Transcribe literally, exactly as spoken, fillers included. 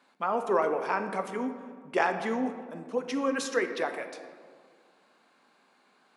Mouth, or I will handcuff you, gag you, and put you in a straitjacket.